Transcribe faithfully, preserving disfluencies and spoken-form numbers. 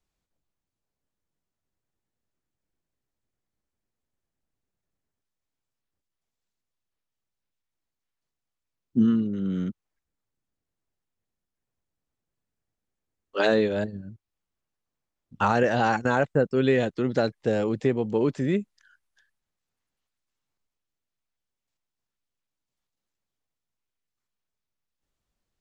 امم. ايوه ايوه. عارف، انا عرفت هتقول ايه، هتقول بتاعت اوتي بابا اوتي دي.